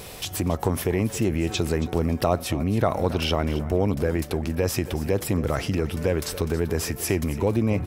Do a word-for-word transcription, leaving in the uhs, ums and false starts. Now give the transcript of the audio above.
Šcima konferencije Vijeća za implementaciju mira održane u Bonu devetog i desetog decembra hiljadu devetsto devedeset sedme. godine